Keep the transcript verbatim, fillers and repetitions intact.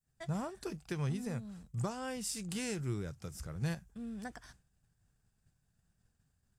なんといっても以前、うん、バーイシゲールやったんですからね。うん、なんか